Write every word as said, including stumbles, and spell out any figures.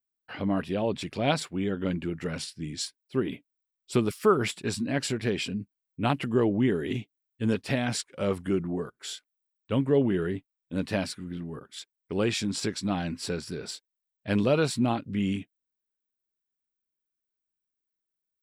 hamartiology class, we are going to address these three. So the first is an exhortation not to grow weary in the task of good works. Don't grow weary in the task of good works. Galatians six nine says this, and let us not be